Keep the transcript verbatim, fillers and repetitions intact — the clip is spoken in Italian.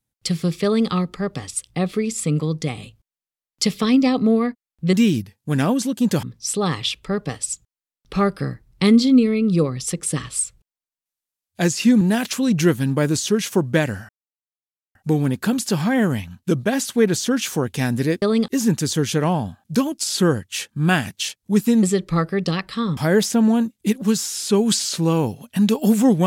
to fulfilling our purpose every single day. To find out more, Indeed, when I was looking to slash purpose. Parker, engineering your success. As humans naturally driven by the search for better. But when it comes to hiring, the best way to search for a candidate isn't to search at all. Don't search, match. Within visit parker dot com. Hire someone, it was so slow and overwhelming.